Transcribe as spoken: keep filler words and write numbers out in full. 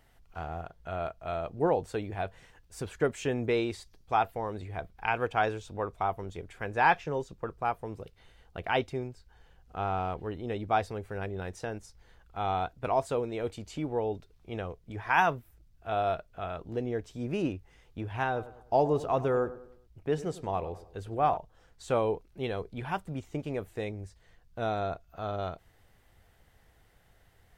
uh, uh, uh, world. So you have subscription-based platforms, you have advertiser-supported platforms, you have transactional-supported platforms like like iTunes, uh, where you know you buy something for ninety-nine cents. Uh, but also in the O T T world, you know you have uh, uh, linear T V, you have all those other business models as well. So you know you have to be thinking of things. Uh, uh,